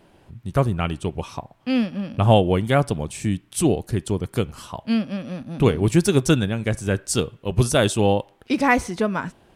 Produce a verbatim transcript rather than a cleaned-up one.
你到底哪里做不好，嗯嗯，然后我应该要怎么去做可以做得更好，嗯嗯嗯嗯，对，我觉得这个正能量应该是在这，而不是在说一开始就马